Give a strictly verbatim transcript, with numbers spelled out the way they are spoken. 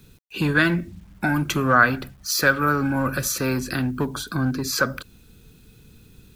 He went on to write several more essays and books on this subject.